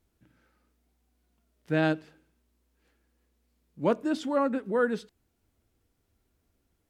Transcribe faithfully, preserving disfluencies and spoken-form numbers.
that what this word, word is